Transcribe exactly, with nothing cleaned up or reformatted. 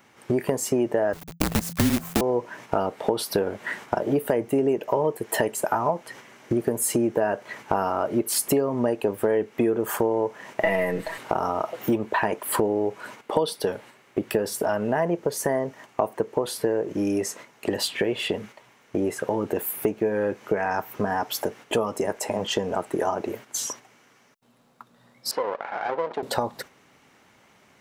you can see that this beautiful uh, poster, uh, if I delete all the text out, you can see that uh, it still make a very beautiful and uh, impactful poster, because ninety percent uh, of the poster is illustration, is all the figure, graph, maps that draw the attention of the audience. So I want to talk to